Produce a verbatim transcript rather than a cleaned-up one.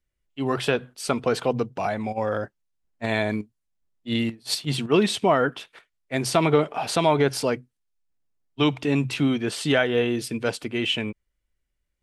He works at some place called the Buy More, and he's he's really smart, and somehow go, somehow gets like looped into the C I A's investigation